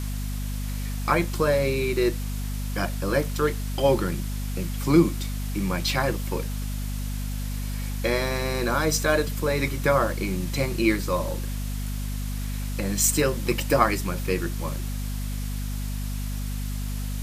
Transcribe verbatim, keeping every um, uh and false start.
I played it, uh, electric organ and flute in my childhood, and I started to play the guitar in ten years old, and still the guitar is my favorite one.